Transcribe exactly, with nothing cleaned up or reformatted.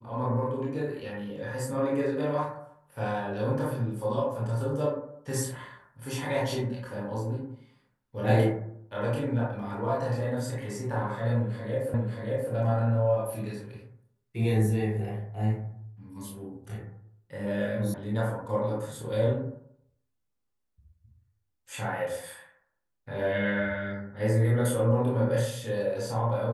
القمر برضو ليه جاذبية، يعني بحس ان هو ليه جاذبية لوحده. فلو انت في الفضاء فانت هتفضل تسرح، مفيش حاجة هتشدك، فاهم قصدي؟ ولكن ايوه. ولكن لا، مع الوقت هتلاقي نفسك رسيت على حاجة من الحاجات، فده معناه ان هو في جاذبية. في جاذبيه في الاخر، ايوه. مظبوط. طيب. آه بص. خليني افكر لك في سؤال. مش عارف. آه عايز اجيب لك سؤال برضو ما يبقاش آه، صعب قوي.